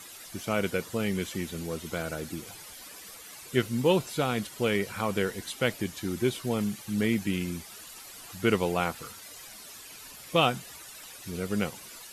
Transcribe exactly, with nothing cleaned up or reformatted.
decided that playing this season was a bad idea. If both sides play how they're expected to, this one may be a bit of a laugher. But you never know.